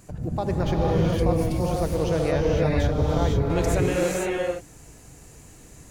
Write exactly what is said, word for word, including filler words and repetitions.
Upadek naszego rolnictwa tworzy zagrożenie dla naszego kraju. My chcemy